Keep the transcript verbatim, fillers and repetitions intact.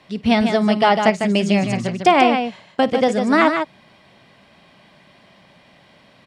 pans, oh my God, sex is amazing, sex every day, but that doesn't last.